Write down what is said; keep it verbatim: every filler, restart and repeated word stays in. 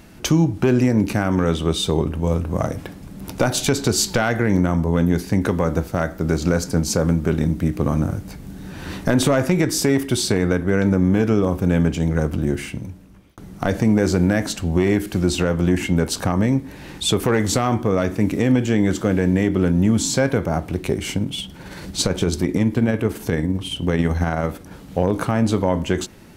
Two billion cameras were sold worldwide. That's just a staggering number when you think about the fact that there's less than seven billion people on Earth. And so I think it's safe to say that we're in the middle of an imaging revolution. I think there's a next wave to this revolution that's coming. So for example, I think imaging is going to enable a new set of applications, such as the Internet of Things, where you have all kinds of objects